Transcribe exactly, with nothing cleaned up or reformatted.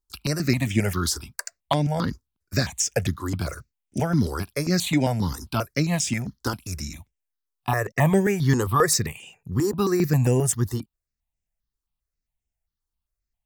Innovative University. Online. That's a degree better. Learn more at a s u online dot a s u dot e d u. At Emory University, we believe in those with the